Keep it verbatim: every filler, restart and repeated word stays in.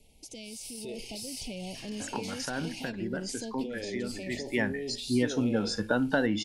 Como Sans, en diverses congregacions cristianes i és un dels setanta deixebles